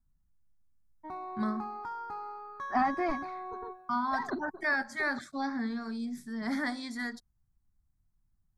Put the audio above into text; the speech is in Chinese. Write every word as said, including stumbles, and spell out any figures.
吗？啊，对，哦，这个这个这个说的很有意思，一直